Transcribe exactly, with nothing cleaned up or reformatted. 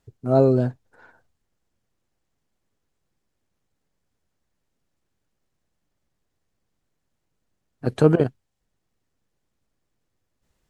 Valla. E tabii.